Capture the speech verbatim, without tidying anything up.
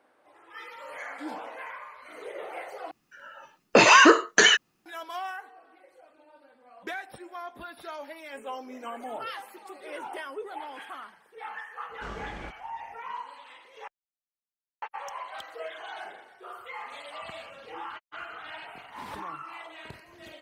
No more? Bet you won't put your hands on me no more. Sit your ass down. We went a long time. Come on.